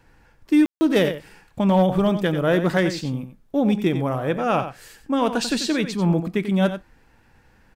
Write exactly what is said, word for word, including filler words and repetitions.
ということで、このフロンティアのライブ配信を見てもらえば、まあ私としては一番目的にあって、